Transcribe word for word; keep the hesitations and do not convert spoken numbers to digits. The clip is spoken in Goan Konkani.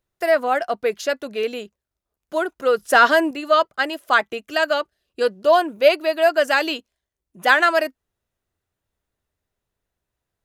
कितें रे व्हड अपेक्षा तुगेली, पूण प्रोत्साहन दिवप आनी फाटीक लागप ह्यो दोन वेगवेगळ्यो गजाली, जाणा मरे.